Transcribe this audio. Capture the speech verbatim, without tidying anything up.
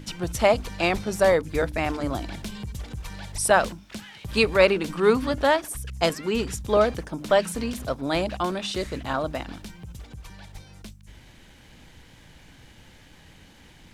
to protect and preserve your family land. So, get ready to groove with us as we explore the complexities of land ownership in Alabama.